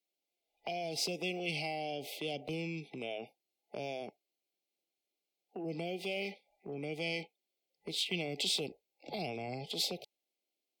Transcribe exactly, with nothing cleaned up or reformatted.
Uh, so then we have, yeah, Boom, no. Uh, Renove, Renove. It's, you know, just a, I don't know, just like